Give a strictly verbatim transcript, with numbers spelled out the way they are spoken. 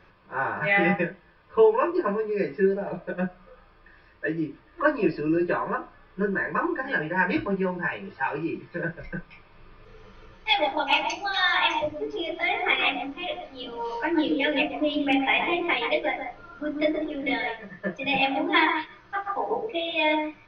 À yeah. Khôn lắm chứ không có như ngày xưa đâu. Tại vì có nhiều sự lựa chọn lắm, lên mạng bấm cái là ra biết bao nhiêu ông thầy, sợ gì. Em một phần em cũng em cũng thích chia tới thầy, em em thấy được nhiều có nhiều nhân nghiệp thiên em phải thấy thầy rất là vui tính yêu đời, cho nên em muốn khắc phục cái